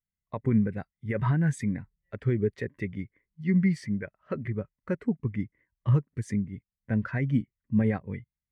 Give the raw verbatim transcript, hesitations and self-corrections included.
ꯑꯄꯨꯟꯕꯗ ꯌꯥꯚꯥꯅꯥꯁꯤꯡꯅ ꯑꯊꯣꯏꯕ ꯆꯩꯇ꯭ꯌꯒꯤ ꯌꯨꯝꯕꯤꯁꯤꯡꯗ ꯍꯛꯂꯤꯕ ꯀꯠꯊꯣꯛꯄꯒꯤ ꯑꯍꯛꯄꯁꯤꯡꯒꯤ ꯇꯪꯈꯥꯏꯒꯤ ꯃꯌꯥ ꯑꯣꯏ꯫